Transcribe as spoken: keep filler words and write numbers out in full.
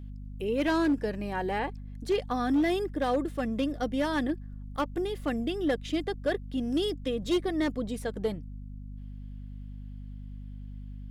एह् र्हान करने आह्‌ला ऐ जे आनलाइन क्राउडफंडिंग अभियान अपने फंडिंग लक्षें तक्कर किन्नी तेजी कन्नै पुज्जी सकदे न।